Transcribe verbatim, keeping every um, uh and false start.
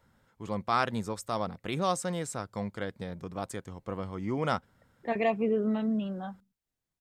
Už len pár dní zostáva na prihlásenie sa, konkrétne do dvadsiateho prvého júna. Как графизм мнимно.